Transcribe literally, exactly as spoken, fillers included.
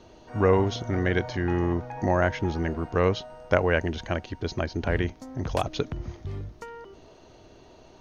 rows and made it to more actions and then group rows. That way I can just kind of keep this nice and tidy and collapse it.